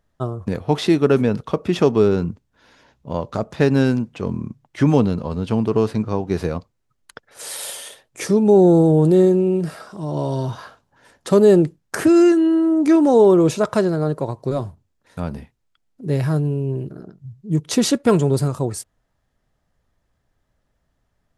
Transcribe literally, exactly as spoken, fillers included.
어, 네, 혹시 그러면 커피숍은 어, 카페는 좀 규모는 어느 정도로 생각하고 계세요? 규모는, 어, 저는 큰 규모로 시작하지는 않을 것 같고요. 아, 네. 네, 한 육, 칠십 평 정도 생각하고 있습니다.